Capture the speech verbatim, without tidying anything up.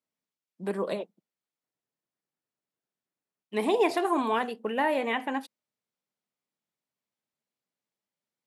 بالرقاق. ما هي شبه أم علي كلّها يعني عارفة نفس